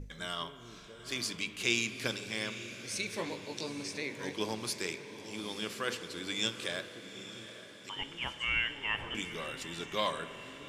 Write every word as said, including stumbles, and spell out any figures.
now seems to be Cade Cunningham. Is he from Oklahoma State, right? Oklahoma State. He was only a freshman, so he's a young cat. Shooting guard, so he's a guard.